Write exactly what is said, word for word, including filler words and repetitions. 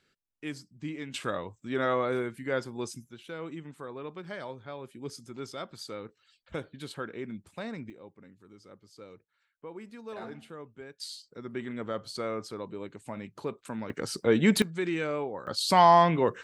is the intro. You know, if you guys have listened to the show even for a little bit, hey, hell, hell if you listen to this episode, you just heard Aiden planning the opening for this episode. But we do little yeah. intro bits at the beginning of episodes. So it'll be like a funny clip from like a, a YouTube video or a song or